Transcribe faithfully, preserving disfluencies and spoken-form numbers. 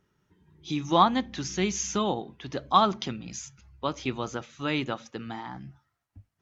He wanted to say so to the alchemist, but he was afraid of the man.